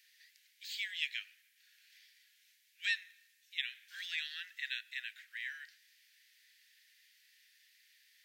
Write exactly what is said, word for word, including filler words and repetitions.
here you go. When, you know, early on in a in a career,